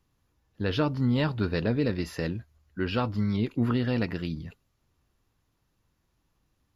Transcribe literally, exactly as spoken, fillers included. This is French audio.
La jardinière devait laver la vaisselle, le jardinier ouvrirait la grille.